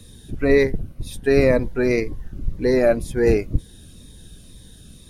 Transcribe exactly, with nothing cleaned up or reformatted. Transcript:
Spray, stay and pray, play and sway.